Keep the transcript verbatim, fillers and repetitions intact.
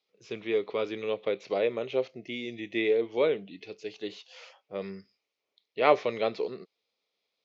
sind wir quasi nur noch bei zwei Mannschaften, die in die D E L wollen, die tatsächlich, ähm, ja, von ganz unten